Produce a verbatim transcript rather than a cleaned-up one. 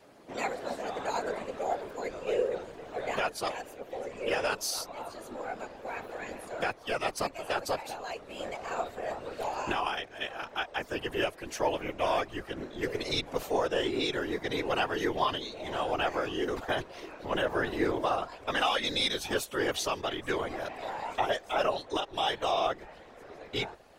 Never supposed to let the dog open the door before you, or down that's the steps before you. Yeah, that's... It's just more of a preference. That, yeah, that's up... That's up to... like being the alpha of the dog. No, I, I I think if you have control of your dog, you can you can eat before they eat, or you can eat whenever you want to eat, you know, whenever you... whenever you... Uh, I mean, all you need is history of somebody doing it. I, I don't let my dog eat